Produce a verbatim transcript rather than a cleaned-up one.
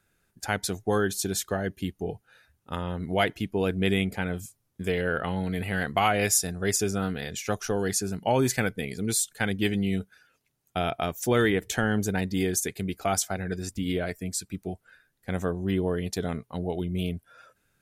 types of words to describe people. Um, white people admitting kind of their own inherent bias and racism and structural racism, all these kind of things. I'm just kind of giving you a, a flurry of terms and ideas that can be classified under this D E I thing, so people kind of are reoriented on, on what we mean.